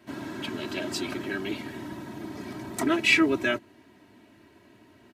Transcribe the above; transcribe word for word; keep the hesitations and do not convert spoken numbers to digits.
Turn that down so you can hear me. I'm not sure what that